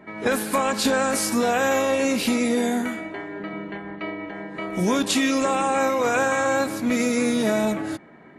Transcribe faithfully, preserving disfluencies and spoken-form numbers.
If I just lay here, would you lie with me? And